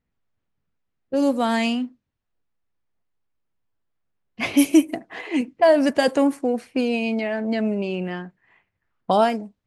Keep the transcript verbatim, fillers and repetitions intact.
Tudo bem? Está tá tão fofinha, minha menina. Olha.